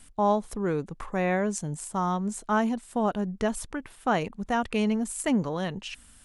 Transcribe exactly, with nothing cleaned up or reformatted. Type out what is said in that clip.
All through the prayers and psalms I had fought a desperate fight without gaining a single inch.